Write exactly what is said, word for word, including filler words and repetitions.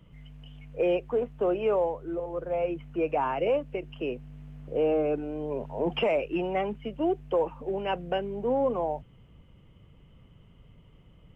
E questo io lo vorrei spiegare perché ehm, c'è innanzitutto un abbandono